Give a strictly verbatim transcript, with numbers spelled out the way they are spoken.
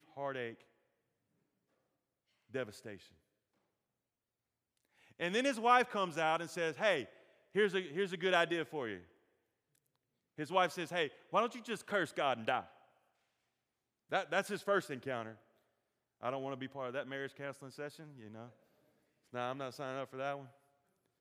heartache, devastation. And then his wife comes out and says, hey, here's a, here's a good idea for you. His wife says, hey, why don't you just curse God and die? That, that's his first encounter. I don't want to be part of that marriage counseling session, you know. No, I'm not signing up for that one.